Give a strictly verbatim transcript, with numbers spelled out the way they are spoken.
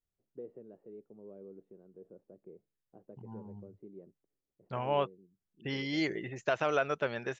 ves en la serie cómo va evolucionando eso hasta que, hasta que se Mm. reconcilian. Está No, bien sí, y si estás hablando también de,